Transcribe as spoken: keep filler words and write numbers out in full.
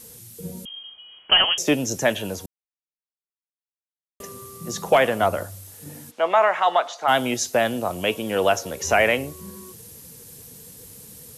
Students' attention is is quite another. No matter how much time you spend on making your lesson exciting,